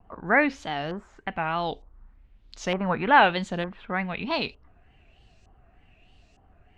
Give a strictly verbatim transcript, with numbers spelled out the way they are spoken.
Rose says about saving what you love instead of destroying what you hate.